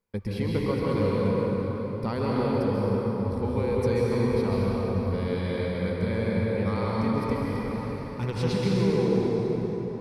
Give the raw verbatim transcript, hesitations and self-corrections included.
תשעים דקות מלאות, טיילר מורטון, בחור צעיר עכשיו, ובאמת נראה טיפ טיפ. אני חושב שכאילו...